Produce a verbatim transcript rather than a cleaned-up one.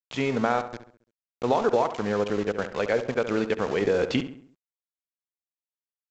Gene, the math. The longer blocks from here was really different. Like I think that's a really different way to teach.